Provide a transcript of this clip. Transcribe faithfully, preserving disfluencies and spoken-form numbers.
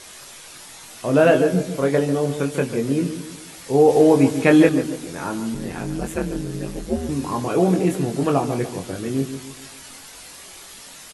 او لا لا لازم تتفرج عليه، ان هو مسلسل جميل. هو هو بيتكلم عن عن مثلا هجوم عم- هو من اسمه هجوم العمالقه، فاهماني؟